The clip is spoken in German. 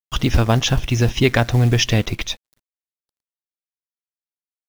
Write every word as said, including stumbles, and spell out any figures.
die Verwandtschaft dieser vier Gattungen bestätigt.